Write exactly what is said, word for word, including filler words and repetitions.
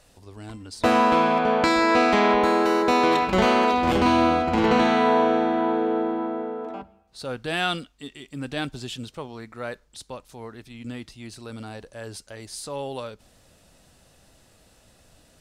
of the roundness. So down in the down position is probably a great spot for it if you need to use the Lemonade as a solo.